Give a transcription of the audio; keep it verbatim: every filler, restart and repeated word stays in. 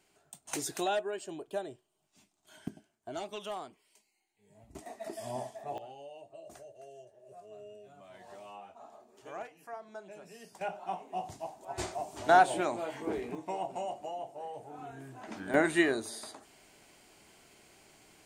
It's a collaboration with Kenny and Uncle John. Yeah. Oh, oh, oh, oh, oh my God. Right from Memphis. Nashville. There she is.